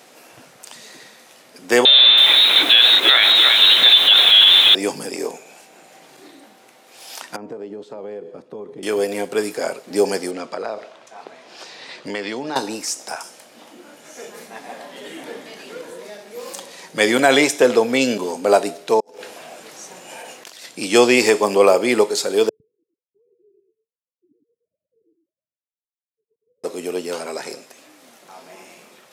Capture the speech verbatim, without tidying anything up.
Debo... Dios me dio. Antes de yo saber, pastor, que yo venía a predicar, Dios me dio una palabra. Me dio una lista. Me dio una lista el domingo, me la dictó. Y yo dije cuando la vi lo que salió de lo que yo le llevara a la gente.